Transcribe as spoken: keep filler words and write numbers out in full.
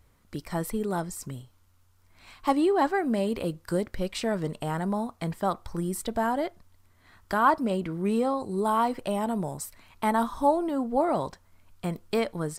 because he loves me. Have you ever made a good picture of an animal and felt pleased about it? God made real live animals and a whole new world, and it was